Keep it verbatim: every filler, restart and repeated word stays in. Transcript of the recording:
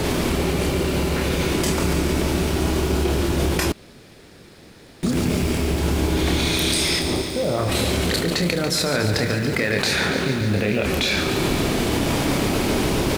Yeah, let's go take it outside and take a look at it in the daylight.